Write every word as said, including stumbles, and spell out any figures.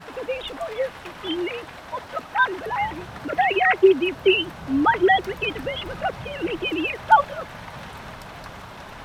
प्रदेश कांग्रेस की टीम ने उप कप्तान बनाया है बताया कि दीप्ति महिला क्रिकेट विश्व कप खेलने के लिए साउथ